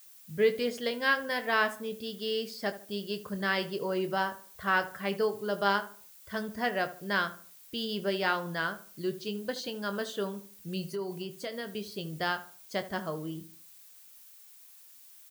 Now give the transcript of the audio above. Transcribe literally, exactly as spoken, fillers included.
ꯕ꯭ꯔꯤꯇꯤꯁ ꯂꯩꯉꯥꯛꯅ ꯔꯥꯖꯅꯤꯇꯤꯒꯤ ꯁꯛꯇꯤꯒꯤ ꯈꯨꯟꯅꯥꯏꯒꯤ ꯑꯣꯏꯕ ꯊꯥꯛ ꯈꯥꯏꯗꯣꯛꯂꯕ ꯊꯪꯊꯔꯞꯅ ꯄꯤꯕ ꯌꯥꯎꯅ ꯂꯨꯆꯤꯡꯕꯁꯤꯡ ꯑꯃꯁꯨꯡ ꯃꯤꯖꯣꯒꯤ ꯆꯠꯅꯕꯤꯁꯤꯡꯗ ꯆꯠꯊꯍꯧꯏ꯫